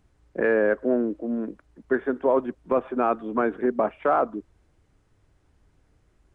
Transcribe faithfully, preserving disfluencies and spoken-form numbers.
é, com, com percentual de vacinados mais rebaixado,